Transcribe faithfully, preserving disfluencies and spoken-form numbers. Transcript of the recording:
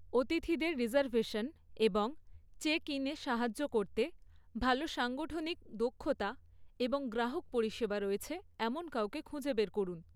অতিথিদের রিজার্ভেশন এবং চেক ইনে সাহায্য করতে, ভাল সাংগঠনিক দক্ষতা এবং গ্রাহক পরিষেবা রয়েছে এমন কাউকে খুঁজে বের করুন।